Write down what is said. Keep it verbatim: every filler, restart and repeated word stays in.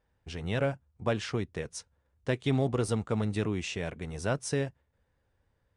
инженера, Большой ТЭЦ. Таким образом, командирующая организация